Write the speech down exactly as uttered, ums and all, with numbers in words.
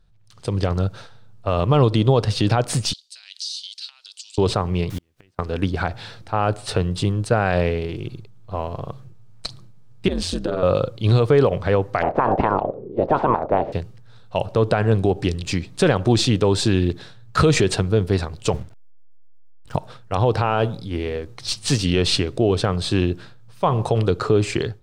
怎么讲呢？呃，曼罗迪诺其实他自己在其他的著作上面也非常的厉害。他曾经在呃电视的《银河飞龙》还有《百战天龙》，也就是马盖先，好、哦，都担任过编剧。这两部戏都是科学成分非常重。好，然后他也自己也写过像是放空的科学，